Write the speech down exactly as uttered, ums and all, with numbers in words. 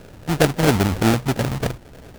करता है, बिल्कुल भी काम करता है।